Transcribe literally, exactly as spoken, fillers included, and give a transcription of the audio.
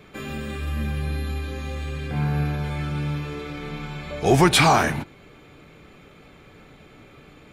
Over time,